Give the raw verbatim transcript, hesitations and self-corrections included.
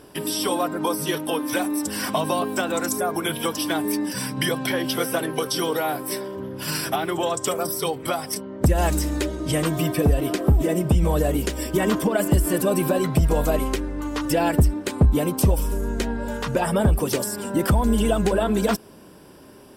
این شعبت بازی قدرت آواز نداره زبون لکنت بیا پیک بزنیم با جرأت انو باهات دارم صحبت درد یعنی بی پدری یعنی بی مادری یعنی پر از استعدادی ولی بی باوری درد یعنی تخم بهمنم کجاست یه کام میگیرم بلند میگم